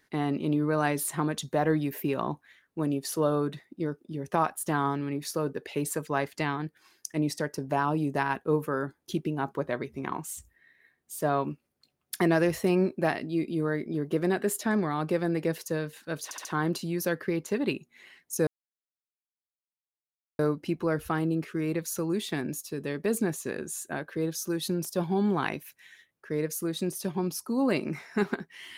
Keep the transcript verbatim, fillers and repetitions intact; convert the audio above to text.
and, and you realize how much better you feel when you've slowed your, your thoughts down, when you've slowed the pace of life down, and you start to value that over keeping up with everything else. So another thing that you, you are, you're given at this time, we're all given the gift of, of time to use our creativity. So So people are finding creative solutions to their businesses, uh, creative solutions to home life, creative solutions to homeschooling.